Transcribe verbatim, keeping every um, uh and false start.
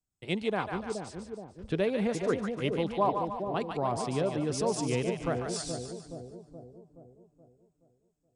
Indianapolis. Today in history, April twelfth, Mike Gracia, The Associated Press.